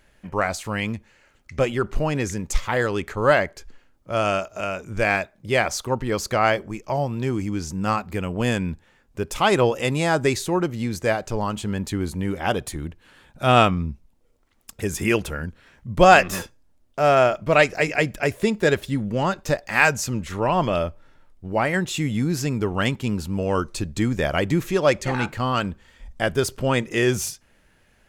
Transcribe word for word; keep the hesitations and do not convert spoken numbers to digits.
brass ring. But your point is entirely correct. Uh, uh, that yeah, Scorpio Sky, we all knew he was not going to win the title, and yeah, they sort of used that to launch him into his new attitude, um, his heel turn. But mm-hmm. uh, but I, I I think that if you want to add some drama, why aren't you using the rankings more to do that? I do feel like Tony yeah. Khan at this point is